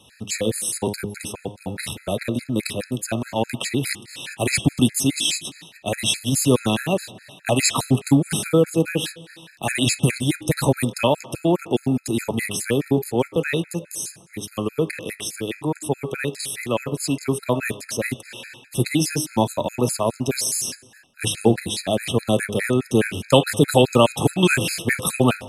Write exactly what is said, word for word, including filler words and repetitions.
Chef von der Berlin, wir kennen zusammen alle Geschichten. Er ist Publizist, er ist Visionär, er ist Kulturförderer, er ist beliebter Kommentator und ich habe mich sehr gut vorbereitet. Ich mal schauen, er ist sehr gut vorbereitet. Viele Arbeitsaufgaben hat gesagt, vergiss es, mach alles anders. Das Volk ist auch schon erwählt. Doktor Konrad Hummler, willkommen.